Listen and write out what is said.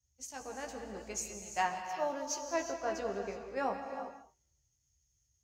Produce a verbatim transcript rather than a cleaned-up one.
비슷하거나 조금 높겠습니다. 서울은 십팔 도까지 오르겠고요.